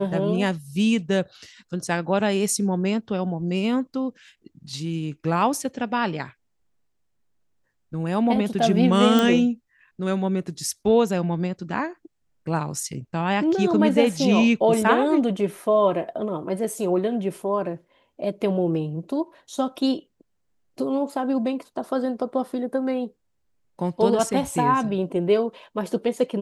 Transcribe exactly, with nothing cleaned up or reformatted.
da uhum. minha vida, falando assim, agora esse momento é o momento de Gláucia trabalhar. Não é o momento é, tá de vivendo. Mãe, não é o momento de esposa, é o momento da Gláucia. Então é aqui não, que eu me dedico, assim, ó, olhando sabe? de fora, não, mas assim, olhando de fora é teu momento, só que tu não sabe o bem que tu tá fazendo pra tua filha também. Com toda Ou até certeza. sabe, entendeu? Mas tu pensa que